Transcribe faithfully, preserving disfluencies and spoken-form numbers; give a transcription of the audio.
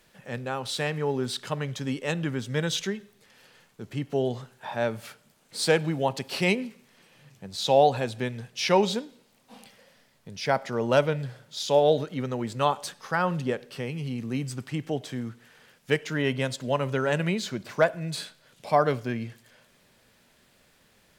And now Samuel is coming to the end of his ministry. The people have said, we want a king, and Saul has been chosen. In chapter eleven, Saul, even though he's not crowned yet king, he leads the people to victory against one of their enemies who had threatened part of the